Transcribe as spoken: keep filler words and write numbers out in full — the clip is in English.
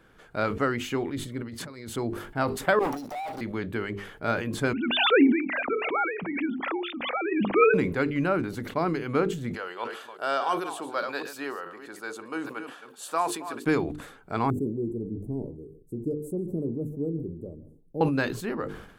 uh, very shortly. She's going to be telling us all how terribly badly we're doing uh, in terms of saving because cost of that is burning. Don't you know there's a climate emergency going on? Uh, I'm going to talk about net zero because there's a movement starting to build, and I think we're going to be part of it to get some kind of referendum done on net zero.